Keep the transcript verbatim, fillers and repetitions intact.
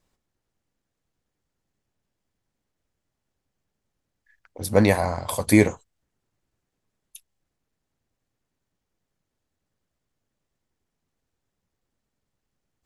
اسبانيا خطيره.